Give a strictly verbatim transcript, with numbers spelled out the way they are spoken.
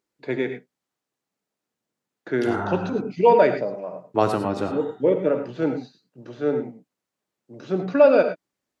되게 그 아. 겉으로 드러나 있잖아. 맞아, 맞아. 뭐 뭐였더라? 무슨 무슨 무슨 플라자